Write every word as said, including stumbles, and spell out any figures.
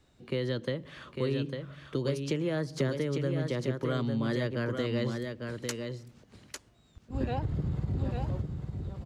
किया जाता है वही जाता है। तो गाइस चलिए आज जाते हैं उधर में जाके पूरा मजा करते हैं गाइस, मजा करते हैं गाइस।